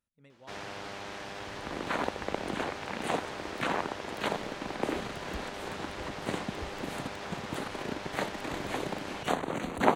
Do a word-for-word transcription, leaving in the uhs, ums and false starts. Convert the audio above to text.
You may walk.